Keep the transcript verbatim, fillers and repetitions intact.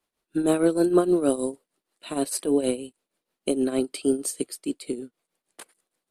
Marilyn Monroe passed away in nineteen sixty-two.